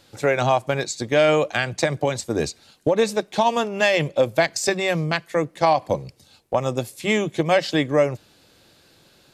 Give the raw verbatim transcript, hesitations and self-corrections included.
Three and a half minutes to go and ten points for this. What is the common name of Vaccinium macrocarpon, one of the few commercially grown